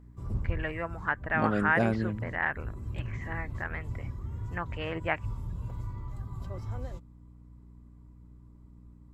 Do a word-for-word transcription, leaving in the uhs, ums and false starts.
que lo íbamos a trabajar y superarlo. Exactamente. No que él ya...